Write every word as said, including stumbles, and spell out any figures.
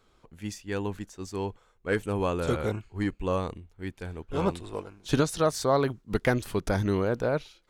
V C L of iets zo. Maar hij heeft nog wel uh, goede platen, goede technoplaten. Ja, maar het was wel een... Sint-Truidenstraat is wel bekend voor techno, hè, daar.